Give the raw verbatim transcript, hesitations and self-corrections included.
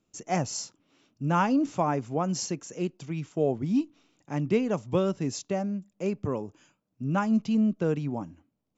S nine five one six eight three four V and date of birth is ten April nineteen thirty-one.